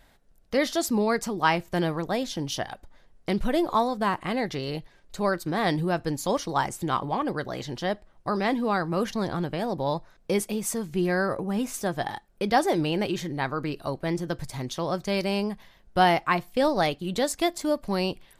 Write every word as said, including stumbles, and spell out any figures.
There's just more to life than a relationship. And putting all of that energy towards men who have been socialized to not want a relationship or men who are emotionally unavailable is a severe waste of it. It doesn't mean that you should never be open to the potential of dating, but I feel like you just get to a point